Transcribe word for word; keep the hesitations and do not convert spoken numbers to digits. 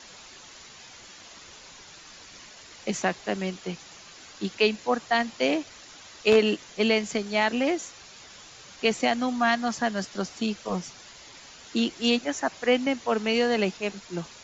Exactamente. Y qué importante el, el enseñarles que sean humanos a nuestros hijos. Y, y ellos aprenden por medio del ejemplo.